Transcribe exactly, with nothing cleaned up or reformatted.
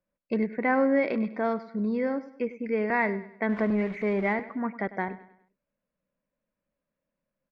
El fraude en Estados Unidos es ilegal tanto a nivel federal como estatal.